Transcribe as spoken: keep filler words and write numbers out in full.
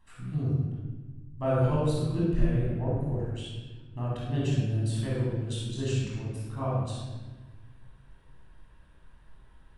Hmm. By the hopes of good pay and warm quarters, not to mention men's favorable disposition towards the cause.